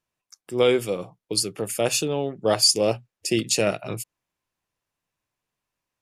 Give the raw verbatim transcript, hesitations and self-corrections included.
Glover was a professional wrestler, teacher, and